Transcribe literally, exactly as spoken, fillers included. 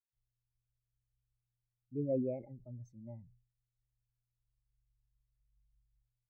Lingayen ang Pangasinan.